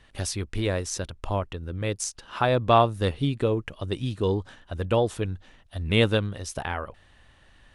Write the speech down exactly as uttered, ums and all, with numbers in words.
Cassiopeia is set apart in the midst, high above the he-goat or the eagle and the dolphin, and near them is the arrow.